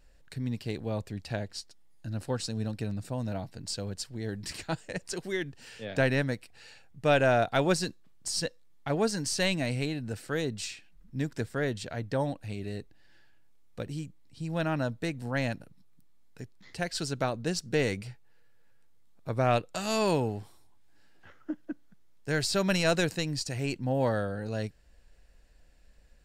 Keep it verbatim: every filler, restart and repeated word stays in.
communicate well through text, and unfortunately we don't get on the phone that often, so it's weird. It's a weird yeah. dynamic. But uh, I wasn't I wasn't saying I hated the fridge, nuke the fridge. I don't hate it, but he he went on a big rant. The text was about this big, about oh, there are so many other things to hate more, like.